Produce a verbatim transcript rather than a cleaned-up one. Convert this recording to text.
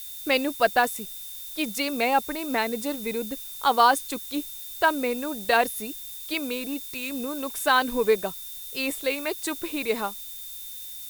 ਮੈਨੂੰ ਪਤਾ ਸੀ ਕੀ ਜੇ ਮੈਂ ਆਪਣੇ ਮੈਨੇਜਰ ਵਿਰੁੱਧ ਆਵਾਜ਼ ਚੁੱਕੀ ਤਾਂ ਮੈਨੂੰ ਡਰ ਸੀ ਕੀ ਮੇਰੀ ਟੀਮ ਨੂੰ ਨੁਕਸਾਨ ਹੋਵੇਗਾ, ਇਸ ਲਈ ਮੈਂ ਚੁੱਪ ਹੀ ਰਿਹਾ।